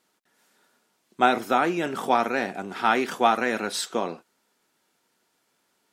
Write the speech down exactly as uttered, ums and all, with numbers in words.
Mae'r ddau yn chwarae yng nghae chwarae'r ysgol.